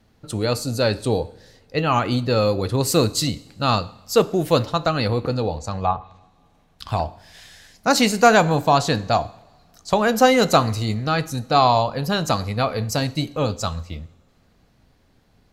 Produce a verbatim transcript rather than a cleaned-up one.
主要是在做 N R E 的委托设计，那这部分它当然也会跟着往上拉。好，那其实大家有没有发现到，从 M 三十一 的涨停，那一直到 M 三十 的涨停到 M 三十一 第二涨停，